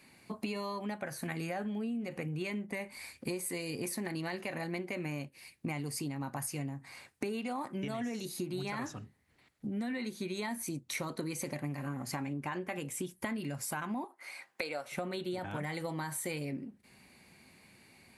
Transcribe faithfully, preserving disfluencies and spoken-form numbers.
propio, una personalidad muy independiente. Es, eh, es un animal que realmente me, me alucina, me apasiona. Pero no lo Tienes mucha elegiría. razón. No lo elegiría si yo tuviese que reencarnar. O sea, me encanta que existan y los amo, pero yo me iría por ¿Ya? algo más, eh,